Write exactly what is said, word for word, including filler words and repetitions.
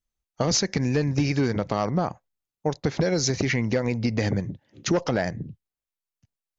Ɣas akken llan d igduden at ɣerma, ur ṭṭifen ara sdat icenga i d-idehhmen, ttwaqelɛen.